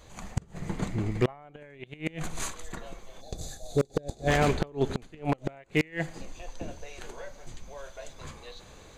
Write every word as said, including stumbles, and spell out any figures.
The blind area here. Put that down, total concealment back here.